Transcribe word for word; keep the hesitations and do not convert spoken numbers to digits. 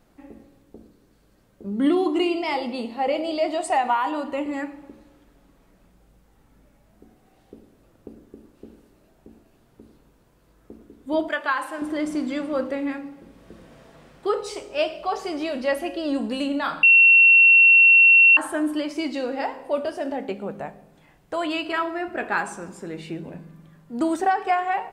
Blue green algae, हरे नीले जो शैवाल होते हैं, वो प्रकाश संश्लेषी जीव होते हैं। कुछ एक कोषीय जीव जैसे कि यूग्लिना संश्लेषी जीव है, फोटोसिंथेटिक होता है, तो ये क्या हुए, प्रकाश संश्लेषी हुए। दूसरा क्या है,